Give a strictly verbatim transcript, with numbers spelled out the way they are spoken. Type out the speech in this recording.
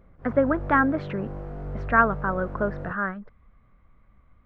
As they went down the street, Estralla followed close behind.